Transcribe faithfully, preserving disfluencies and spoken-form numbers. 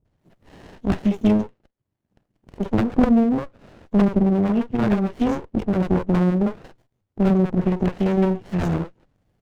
Oficio. Estamos poniendo la terminología de grabación y para proponiendo la interpretación del cerrado.